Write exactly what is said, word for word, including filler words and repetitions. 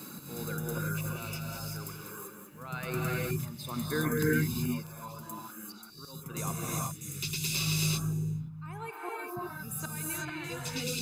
pull their chest faster with their right. And so I'm very pleased and thrilled for the opportunity. I like horror films, so I knew that it was